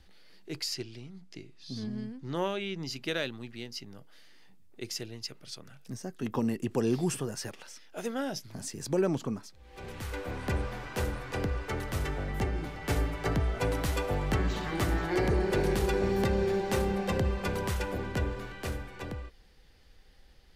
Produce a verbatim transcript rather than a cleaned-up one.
excelentes. Uh-huh. No y ni siquiera el muy bien, sino excelencia personal. Exacto, y, con el, y por el gusto de hacerlas. Además, ¿no? Así es, volvemos con más.